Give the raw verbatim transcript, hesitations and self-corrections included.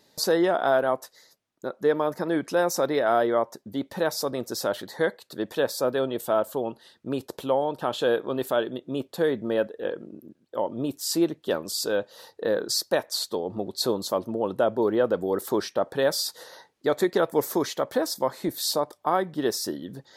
säga är att det man kan utläsa det är ju att vi pressade inte särskilt högt. Vi pressade ungefär från mittplan, kanske ungefär mitthöjd med ja, mittcirkelns eh, spets då mot Sundsvallsmål. Där började vår första press. Jag tycker att vår första press var hyfsat aggressiv.